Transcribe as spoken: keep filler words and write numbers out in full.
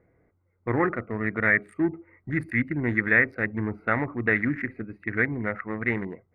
Роль, которую играет суд, действительно является одним из самых выдающихся достижений нашего времени.